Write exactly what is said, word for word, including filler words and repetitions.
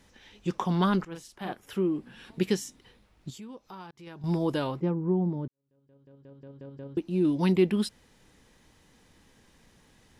You command respect through, because you are their model, their role model. With you, when they do